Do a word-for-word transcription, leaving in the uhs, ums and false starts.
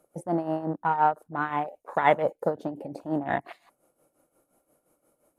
is the name of my private coaching container.